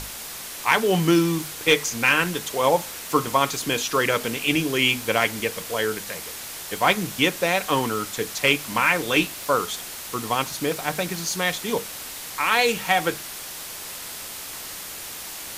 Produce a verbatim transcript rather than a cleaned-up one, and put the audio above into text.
I will move picks nine to twelve for Devonta Smith straight up in any league that I can get the player to take it. If I can get that owner to take my late first for Devonta Smith, I think it's a smash deal. I have a